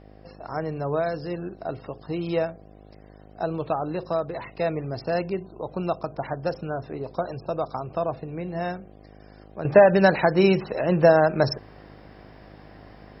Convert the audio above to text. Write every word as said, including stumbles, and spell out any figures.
عن النوازل الفقهية المتعلقة بأحكام المساجد، وكنا قد تحدثنا في لقاء سبق عن طرف منها، وانتهى بنا الحديث عند مسألة